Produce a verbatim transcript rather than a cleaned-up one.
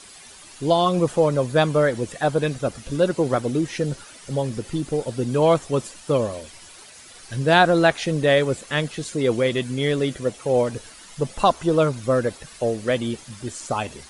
Long before November, it was evident that the political revolution among the people of the North was thorough, and that election day was anxiously awaited merely to record the popular verdict already decided.